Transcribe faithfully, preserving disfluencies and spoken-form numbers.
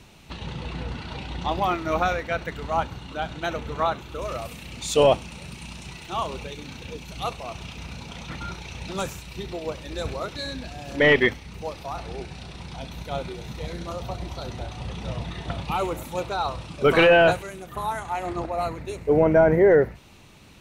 I want to know how they got the garage, that metal garage door up. Saw. No, they didn't. It's up up. Unless people were in there working. And maybe. Four or five. Oh, that's got to be a scary motherfucking sight. That. So I would flip out. If Look I at that. If I was ever in the fire, I don't know what I would do. The one down here.